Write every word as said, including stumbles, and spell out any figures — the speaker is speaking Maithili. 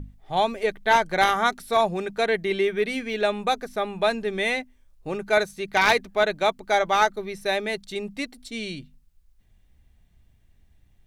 हम एकटा ग्राहकसँ हुनकर डिलीवरी विलम्बक सम्बन्धमे हुनकर शिकायत पर गप करबाक विषयमे चिन्तित छी।